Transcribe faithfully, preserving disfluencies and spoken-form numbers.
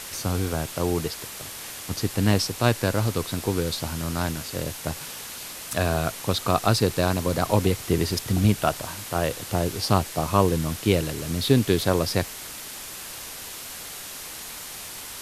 Se on hyvä, että uudistetaan. Mutta sitten näissä taiteen rahoituksen kuvioissahan on aina se, että ää, koska asioita ei aina voida objektiivisesti mitata tai, tai saattaa hallinnon kielelle, niin syntyy sellaisia